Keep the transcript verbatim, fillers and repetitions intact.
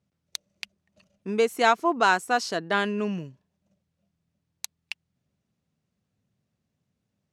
Mbesiafo baasa hyɛ dan no mu.